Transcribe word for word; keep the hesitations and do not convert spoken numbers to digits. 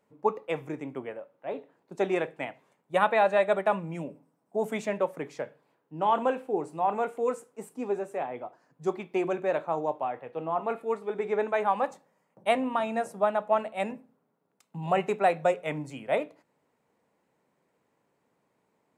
Put everything together, right. तो चलिए रखते हैं, यहाँ पे आ जाएगा बेटा mu, coefficient of friction. Normal force, normal force इसकी वजह से आएगा जो कि टेबल पे रखा हुआ पार्ट है। तो normal force will be given by how much, N minus one upon N multiplied by M G, right.